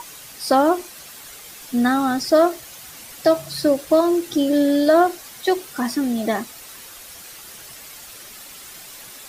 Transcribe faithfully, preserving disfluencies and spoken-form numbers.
So, 나와서 떡수건 길러 쭉 갔습니다.